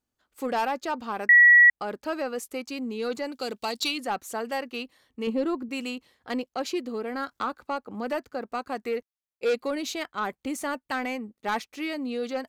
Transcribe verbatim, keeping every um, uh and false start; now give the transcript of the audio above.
फुडाराच्या भारत अर्थवेवस्थेची नियोजन करपाचीय जापसालदारकी नेहरूक दिली आनी अशी धोरणां आंखपाक मदत करपा खातीर एकुणशे आठ्ठीसांत ताणें राष्ट्रीय नियोजन